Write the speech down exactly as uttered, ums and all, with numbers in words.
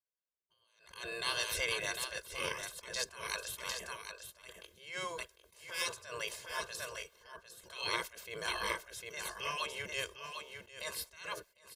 Another titty that's fatigued. I just don't understand. I just don't understand. Like, you, you constantly, purposely, purposely go after female rappers. Female. It's all you do. All you do. Instead of